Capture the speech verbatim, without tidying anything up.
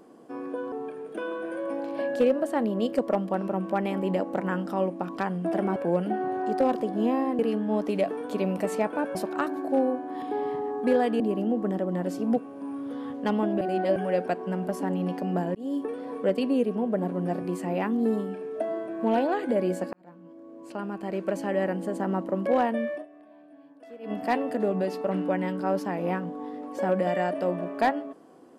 Kirim pesan ini ke perempuan-perempuan yang tidak pernah engkau lupakan, termasuk itu artinya dirimu tidak kirim ke siapa, masuk aku. Bila dirimu benar-benar sibuk, namun bila dirimu dapat enam pesan ini kembali, berarti dirimu benar-benar disayangi. Mulailah dari sekarang. Selamat Hari Persaudaraan Sesama Perempuan. Kirimkan ke dua belas perempuan yang kau sayang, saudara atau bukan,